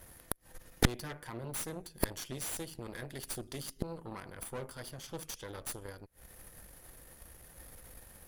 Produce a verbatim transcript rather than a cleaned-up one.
Peter Camenzind entschließt sich, nun endlich zu dichten, um ein erfolgreicher Schriftsteller zu werden.